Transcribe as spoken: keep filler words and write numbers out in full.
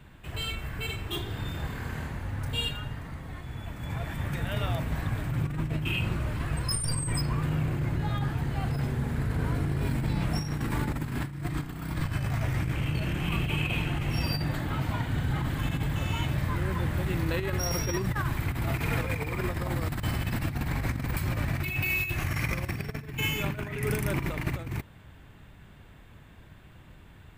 नई अनारकली बोर्ड लगा हुआ है। तो आने वाली वीडियो में तब तक